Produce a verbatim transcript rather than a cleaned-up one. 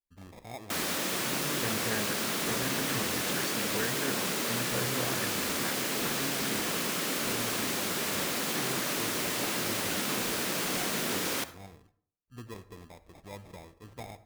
hotline. And then every person wearing their sanitizer eyes. The good thing about this website is that